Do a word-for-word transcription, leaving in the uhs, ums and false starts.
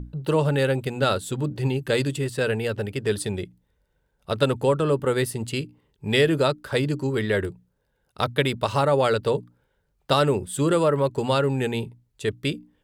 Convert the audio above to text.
ద్రోహనేరం కింద సుబుద్ధిని ఖైదు చేశారని అతనికి తెలిసింది. అతను కోటలో ప్రవేశించి నేరుగా ఖైదుకు వెళ్ళాడు. అక్కడి పహరావాళ్లతో తాను శూరవర్మ కుమారుణ్ణని చెప్పి.